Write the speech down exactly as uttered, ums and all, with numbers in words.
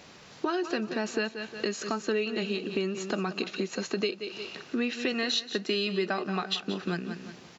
While it's impressive, it's considering the headwinds the market faces today. We finished the day without much movement.